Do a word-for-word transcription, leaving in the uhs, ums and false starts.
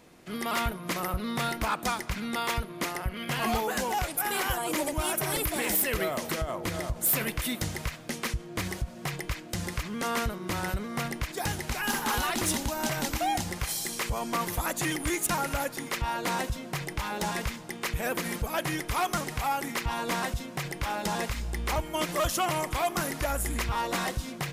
Man, man, man, papa, man, man, man. It's me, boy, to the beat, listen. Siri, go, go. Siri, kick. Man, man, man. Alaji, what I mean. From my party with Alaji, Alaji, Alaji. Everybody come and party, Alaji, Alaji. Come on, go show, come and jazzy, Alaji.